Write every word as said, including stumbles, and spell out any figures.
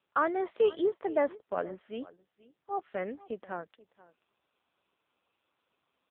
Honesty is the best policy, often he thought.